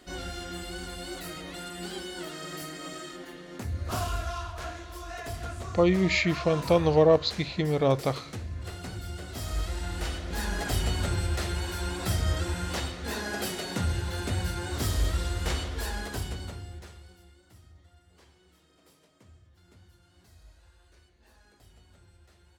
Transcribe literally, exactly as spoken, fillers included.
Поющий фонтан в Арабских Эмиратах.